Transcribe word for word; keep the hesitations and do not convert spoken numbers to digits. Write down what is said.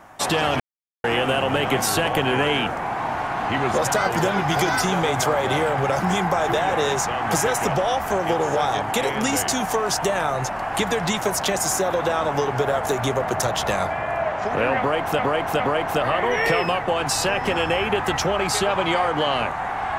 Down, and that'll make it second and eight. Well, it's time for them to be good teammates right here. And what I mean by that is possess the ball for a little while. Get at least two first downs. Give their defense a chance to settle down a little bit after they give up a touchdown. They'll break the break the break the huddle. Come up on second and eight at the twenty-seven yard line.